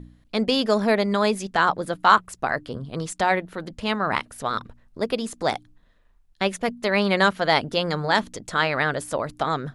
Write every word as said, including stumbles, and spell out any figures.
And Beagle heard a noise he thought was a fox barking, and he started for the tamarack swamp, lickety-split. I expect there ain't enough of that gingham left to tie around a sore thumb.